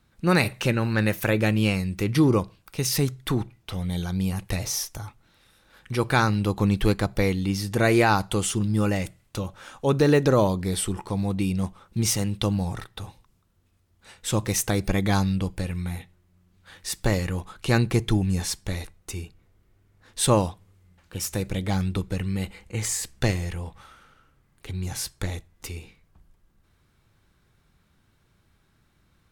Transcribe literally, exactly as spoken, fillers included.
Non è che non me ne frega niente, giuro che sei tutto nella mia testa. Giocando con i tuoi capelli, sdraiato sul mio letto, ho delle droghe sul comodino, mi sento morto. So che stai pregando per me. Spero che anche tu mi aspetti. So che stai pregando per me e spero che mi aspetti.